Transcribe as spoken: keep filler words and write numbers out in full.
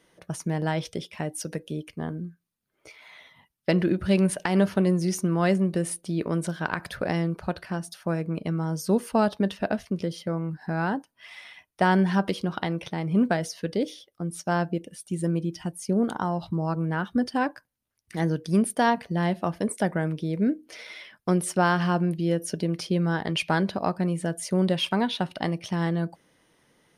etwas mehr Leichtigkeit zu begegnen. Wenn du übrigens eine von den süßen Mäusen bist, die unsere aktuellen Podcast-Folgen immer sofort mit Veröffentlichung hört, dann habe ich noch einen kleinen Hinweis für dich. Und zwar wird es diese Meditation auch morgen Nachmittag, also Dienstag, live auf Instagram geben. Und zwar haben wir zu dem Thema entspannte Organisation der Schwangerschaft eine kleine